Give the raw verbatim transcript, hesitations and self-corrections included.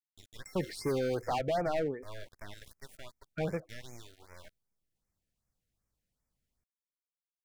اكس تعبان قوي. اه بتاع الاختفاء جري